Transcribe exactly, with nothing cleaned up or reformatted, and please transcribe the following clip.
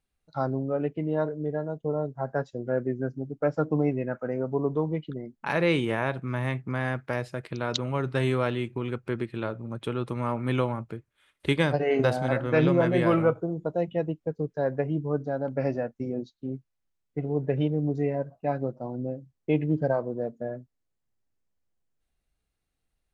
खा लूंगा, लेकिन यार मेरा ना थोड़ा घाटा चल रहा है बिजनेस में, तो पैसा तुम्हें ही देना पड़ेगा, बोलो दोगे कि नहीं? अरे यार मैं मैं पैसा खिला दूंगा और दही वाली गोलगप्पे भी खिला दूंगा। चलो तुम आओ, मिलो वहाँ पे। ठीक है। अरे दस यार मिनट में मिलो, दही मैं वाले भी आ रहा हूँ। गोलगप्पे में पता है क्या दिक्कत होता है, दही बहुत ज्यादा बह जाती है उसकी। फिर वो दही में मुझे यार क्या बताऊं मैं, पेट भी खराब हो जाता है।